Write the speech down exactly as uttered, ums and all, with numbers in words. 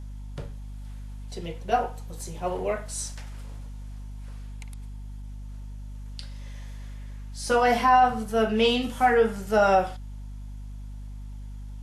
to make the belt. Let's see how it works. So I have the main part of the